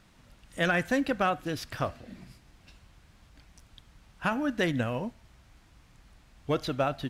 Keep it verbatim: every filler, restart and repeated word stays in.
And I think about this couple. How would they know what's about to